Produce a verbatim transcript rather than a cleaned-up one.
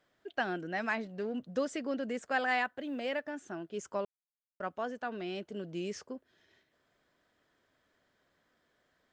Cantando, né, mas do do segundo disco ela é a primeira canção que escolhe propositalmente no disco.